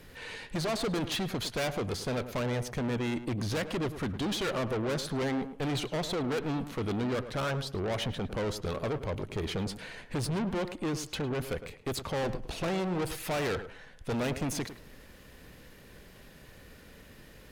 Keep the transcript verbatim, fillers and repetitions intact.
He's also been Chief of Staff of the Senate Finance Committee, executive producer of The West Wing, and he's also written for the New York Times, the Washington Post, and other publications. His new book is terrific. It's called Playing with Fire, the nineteen sixties